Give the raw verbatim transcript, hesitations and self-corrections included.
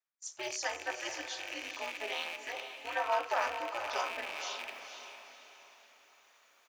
Spesso ha intrapreso cicli di conferenze, una volta anche con John Belushi.